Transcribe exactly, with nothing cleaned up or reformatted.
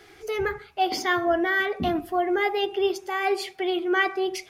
Un sistema hexagonal en forma de cristalls prismàtics